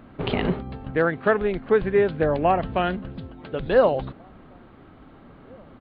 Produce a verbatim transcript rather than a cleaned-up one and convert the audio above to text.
They're incredibly inquisitive. They're a lot of fun. The milk